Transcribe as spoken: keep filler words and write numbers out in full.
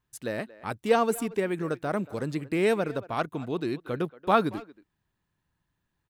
ல அத்தியாவசிய தேவைகளோட தரம் குறைஞ்சுகிட்டே வர்றத பார்க்கும்போது கடுப்பாகுது.